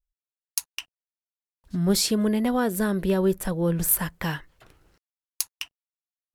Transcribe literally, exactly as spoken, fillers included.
Muciĩ munene wa Zambia wĩtagwo Lusaka.